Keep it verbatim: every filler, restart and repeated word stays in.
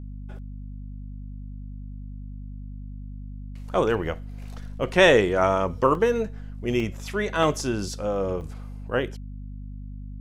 Oh, there we go. Okay, uh, bourbon, we need three ounces of, right?